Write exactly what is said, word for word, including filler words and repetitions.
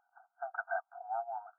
Think of that poor woman.